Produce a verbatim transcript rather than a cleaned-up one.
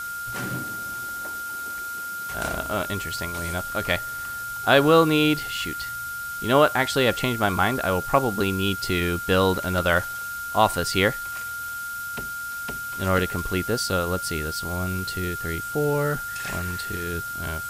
Uh, uh, interestingly enough. Okay. I will need... Shoot. You know what? Actually, I've changed my mind. I will probably need to build another office here in order to complete this. So let's see. That's one, two, three, four. One, two, uh,